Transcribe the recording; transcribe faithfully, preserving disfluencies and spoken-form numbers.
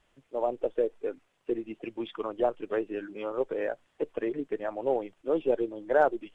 novantasette se li distribuiscono gli altri paesi dell'Unione Europea e tre li teniamo noi. Noi saremo in grado di